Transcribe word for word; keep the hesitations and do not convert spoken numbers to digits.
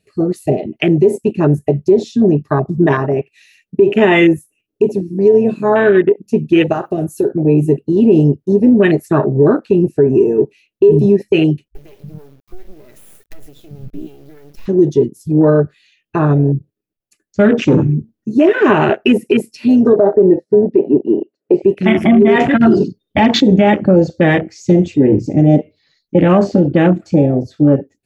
person. And this becomes additionally problematic because it's really hard to give up on certain ways of eating, even when it's not working for you, if you think that your goodness as a human being, your intelligence, your um, virtue, yeah, is is tangled up in the food that you eat. It becomes and, and really that goes, actually that goes back centuries, and it it also dovetails with